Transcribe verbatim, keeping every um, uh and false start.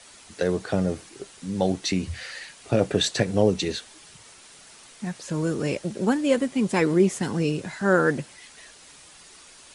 they were kind of multi-purpose technologies. Absolutely. One of the other things I recently heard